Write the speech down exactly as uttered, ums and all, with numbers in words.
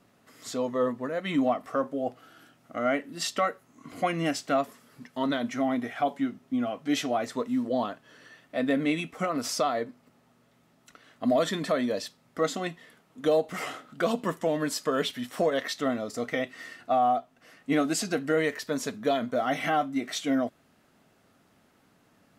silver, whatever you want, purple. All right, just start pointing at stuff on that drawing to help you, you know, visualize what you want, and then maybe put on the side. I'm always going to tell you guys personally, go go performance first before externals. Okay, uh, you know, this is a very expensive gun, but I have the external.